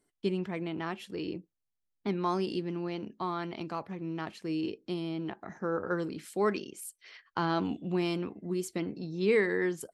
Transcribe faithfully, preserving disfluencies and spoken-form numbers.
getting pregnant naturally. And Molly even went on and got pregnant naturally in her early forties, um, when we spent years